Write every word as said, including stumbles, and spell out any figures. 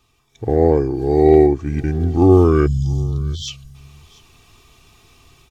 I love eating brains.